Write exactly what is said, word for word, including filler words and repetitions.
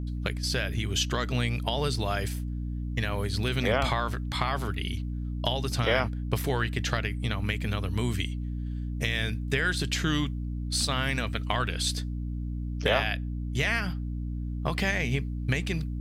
like I said, he was struggling all his life. You know, he's living yeah. in par- poverty all the time yeah. before he could try to, you know, make another movie. And there's a true sign of an artist that, yeah, yeah okay, he making